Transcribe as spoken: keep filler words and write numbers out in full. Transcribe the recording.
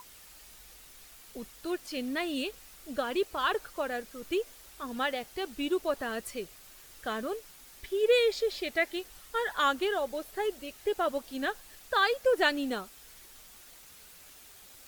উত্তর চেন্নাইয়ে গাড়ি পার্ক করার প্রতি আমার একটা বিরূপতা আছে, কারণ ফিরে এসে সেটাকে আর আগের অবস্থায় দেখতে পাবো কিনা তাই তো জানি না।